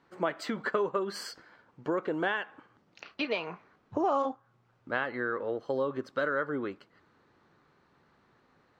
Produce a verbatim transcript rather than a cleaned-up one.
My two co-hosts, Brooke and Matt. Evening. Hello. Matt, your old hello gets better every week.